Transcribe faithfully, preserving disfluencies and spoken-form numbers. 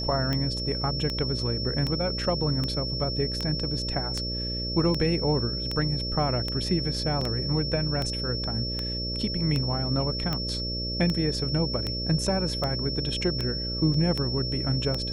inquiring as to the object of his labor, and without troubling himself about the extent of his task, would obey orders, bring his product, receive his salary, and would then rest for a time, keeping meanwhile no accounts, envious of nobody, and satisfied with the distributor, who never would be unjust